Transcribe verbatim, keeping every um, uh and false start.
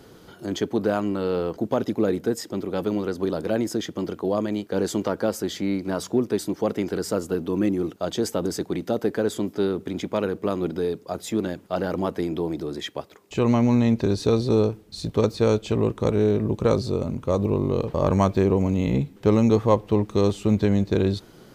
Început de an cu particularități, pentru că avem un război la graniță și pentru că oamenii care sunt acasă și ne ascultă și sunt foarte interesați de domeniul acesta de securitate, care sunt principalele planuri de acțiune ale armatei în două mii douăzeci și patru. Cel mai mult ne interesează situația celor care lucrează în cadrul Armatei României, pe lângă faptul că suntem interesați